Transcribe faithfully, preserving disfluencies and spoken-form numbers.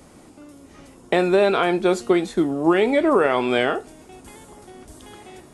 And then I'm just going to ring it around there.